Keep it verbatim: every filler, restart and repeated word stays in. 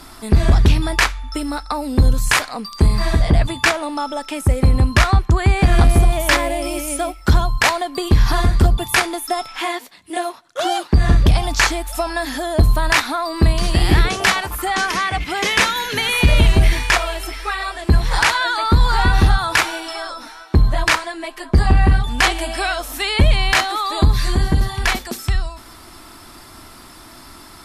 Why can't my be my own little something that every girl on my block can't say they done bumped with? I'm so tired of these so-called wannabe hardcore pretenders that have no clue. Gain a chick from the hood, find a homie, and I ain't gotta tell how to put it on me. Boys around and know how to make a girl feel, that wanna make a girl feel, make a girl feel.